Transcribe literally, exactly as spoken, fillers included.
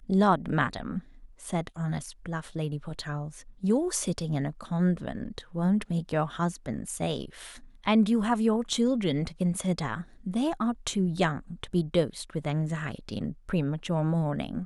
"Lud, madam," said honest bluff Lady Portarles, "your sitting in a convent won't make your husband safe. And you have your children to consider. They are too young to be dosed with anxiety and premature mourning.